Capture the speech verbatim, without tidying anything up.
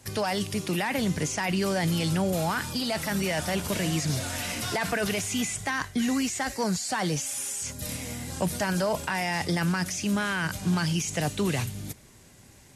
Actual titular, el empresario Daniel Noboa, y la candidata del correísmo, la progresista Luisa González, optando a la máxima magistratura.